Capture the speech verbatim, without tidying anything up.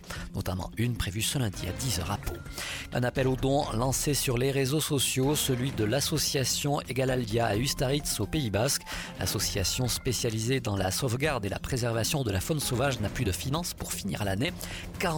notamment une prévue ce lundi à dix heures à Pau. Un appel aux dons lancé sur les réseaux sociaux, celui de l'association Egalalia à Ustaritz au Pays Basque. L'association spécialisée dans la sauvegarde et la préservation de la faune sauvage n'a plus de finances pour finir l'année.